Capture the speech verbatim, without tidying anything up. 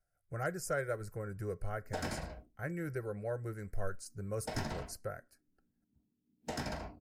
When I decided I was going to do a podcast, I knew there were more moving parts than most people expect.